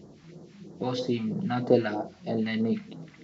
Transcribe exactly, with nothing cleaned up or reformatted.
Osim, Nutella, and Laneige